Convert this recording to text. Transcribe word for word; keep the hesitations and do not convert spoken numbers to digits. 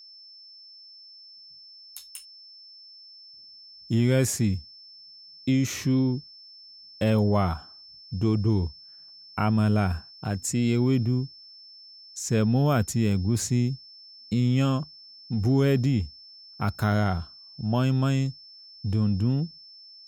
Ìrẹsì, iṣu, ẹ̀wà, dòdò, àmàlà àti ewédú, sẹ̀mó àti ẹ̀gúsí, iyán, búrẹ́dì, àkàrà, mọ́ínmọ́ín, dùndún,